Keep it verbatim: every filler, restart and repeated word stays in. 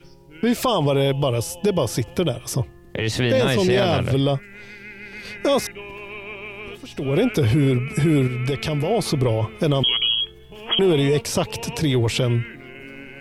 Fy fan vad det bara, det bara sitter där alltså. Är det svinnice? Det är en sån jävla... Ja, jag förstår inte hur, hur det kan vara så bra. En annan... Nu är det ju exakt tre år sedan